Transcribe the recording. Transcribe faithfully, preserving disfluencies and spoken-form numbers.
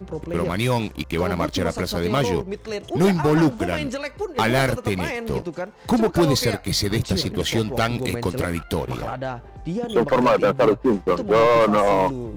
Cromañón y que van a marchar a Plaza de Mayo no involucran al arte en esto. ¿Cómo puede ser que se dé esta situación tan eh, contradictoria? Son formas de pensar distintos. Yo no,